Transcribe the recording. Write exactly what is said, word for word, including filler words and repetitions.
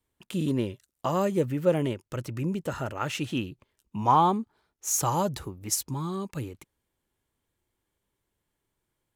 कीने आयविवरणे प्रतिबिम्बितः राशिः मां साधु विस्मापयति।